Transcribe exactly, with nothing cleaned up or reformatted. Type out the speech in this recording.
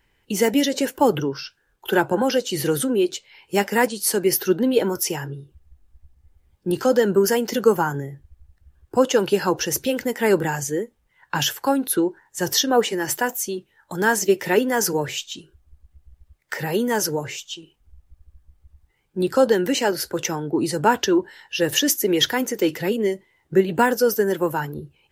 i zabierze cię w podróż, która pomoże ci zrozumieć, jak radzić sobie z trudnymi emocjami. Nikodem był zaintrygowany. Pociąg jechał przez piękne krajobrazy, aż w końcu zatrzymał się na stacji o nazwie Kraina Złości. Kraina Złości. Nikodem wysiadł z pociągu i zobaczył, że wszyscy mieszkańcy tej krainy byli bardzo zdenerwowani